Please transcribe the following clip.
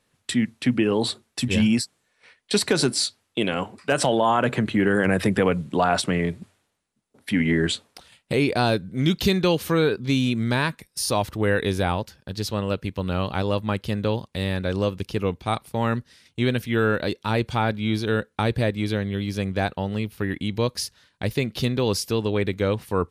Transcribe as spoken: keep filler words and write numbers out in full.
two two bills, two yeah. G's, just because it's, you know, that's a lot of computer, and I think that would last me a few years. Hey, uh, new Kindle for the Mac software is out. I just want to let people know. I love my Kindle, and I love the Kindle platform. Even if you're an iPod user, iPad user, and you're using that only for your ebooks, I think Kindle is still the way to go for